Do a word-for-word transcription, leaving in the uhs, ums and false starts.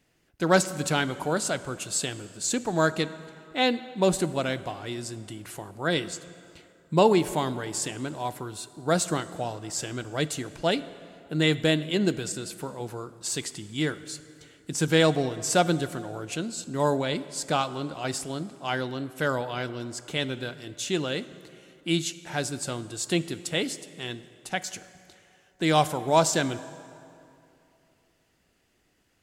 The rest of the time, of course, I purchase salmon at the supermarket, and most of what I buy is indeed farm-raised. Mowi farm-raised salmon offers restaurant-quality salmon right to your plate, and they have been in the business for over sixty years. It's available in seven different origins: Norway, Scotland, Iceland, Ireland, Faroe Islands, Canada, and Chile. Each has its own distinctive taste and texture. They offer raw salmon